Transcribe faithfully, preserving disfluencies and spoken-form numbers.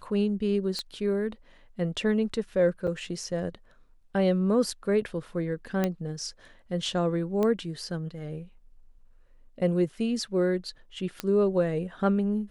Queen Bee was cured, and turning to Ferko, she said, "I am most grateful for your kindness, and shall reward you some day." And with these words she flew away, humming